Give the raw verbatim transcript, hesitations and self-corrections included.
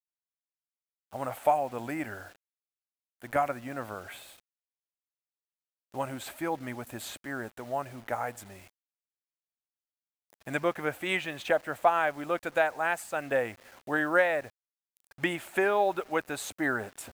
I want to follow the leader, the God of the universe, the one who's filled me with his Spirit, the one who guides me. In the book of Ephesians chapter five, we looked at that last Sunday where we read, be filled with the Spirit.